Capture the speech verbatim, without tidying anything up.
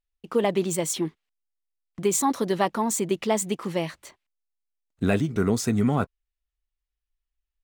Écolabellisation. Des centres de vacances et des classes découvertes. La Ligue de l'enseignement a